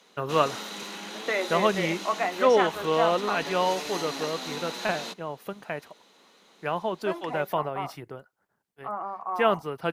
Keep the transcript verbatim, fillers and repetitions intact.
想饿了。对，然后你肉和辣椒或者和别的菜要分开炒，然后最后再放到一起炖。对，这样子它